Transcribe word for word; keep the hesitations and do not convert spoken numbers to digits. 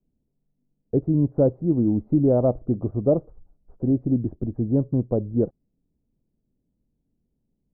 Эти инициативы и усилия арабских государств встретили беспрецедентную поддержку.